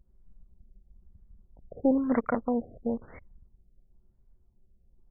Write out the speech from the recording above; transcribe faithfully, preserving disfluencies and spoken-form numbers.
фильм роковой случай.